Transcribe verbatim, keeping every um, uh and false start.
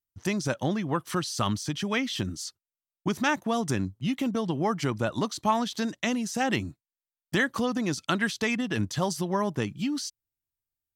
Things that only work for some situations. With Mack Weldon, you can build a wardrobe that looks polished in any setting. Their clothing is understated and tells the world that you